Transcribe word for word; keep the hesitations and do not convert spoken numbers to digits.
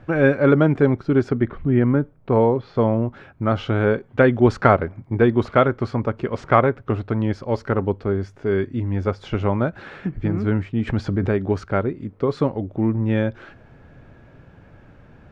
elementem, który sobie klejemy, to są nasze dajgłoskary. Dajgłoskary to są takie Oscary, tylko że to nie jest Oscar, bo to jest imię zastrzeżone, mhm. więc wymyśliliśmy sobie dajgłoskary i to są ogólnie